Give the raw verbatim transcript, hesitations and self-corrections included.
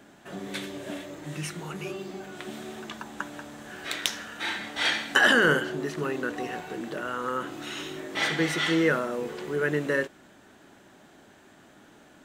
This morning, this morning nothing happened. Uh, so basically, uh, we went in there.